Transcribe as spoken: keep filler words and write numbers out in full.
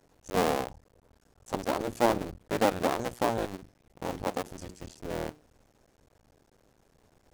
So, jetzt haben sie angefangen, Peter hat wieder angefangen und hat offensichtlich eine